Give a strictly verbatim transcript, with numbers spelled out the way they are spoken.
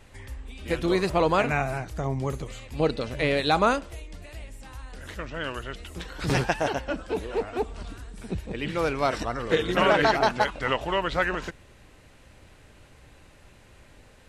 ¿Qué tú dices, Palomar? Nada, nada, estamos muertos. Muertos. Eh, ¿Lama? Es que no sé lo que es esto. El himno del bar, Manolo. El himno no, del bar. Te, te lo juro, pensaba que me...